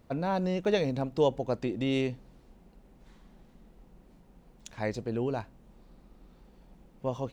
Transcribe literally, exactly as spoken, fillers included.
อันหน้านี้ก็ยังเห็นทำตัวปกติดีใครจะไปรู้ล่ะว่าเขา